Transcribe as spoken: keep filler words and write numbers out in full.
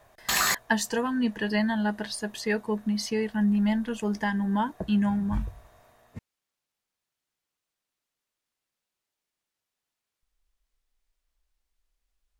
Es troba omnipresent en la percepció, cognició i rendiment resultant humà i no humà.